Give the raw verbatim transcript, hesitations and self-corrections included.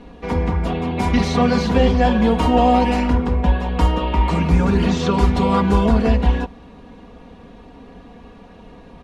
Il sole sveglia il mio cuore col mio irrisolto amore.